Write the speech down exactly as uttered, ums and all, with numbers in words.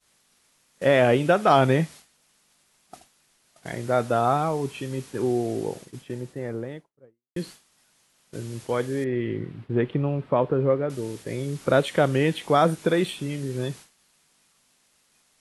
É, ainda dá, né? Ainda dá, o time, o, o time tem elenco pra isso. Não pode dizer que não falta jogador. Tem praticamente quase três times, né?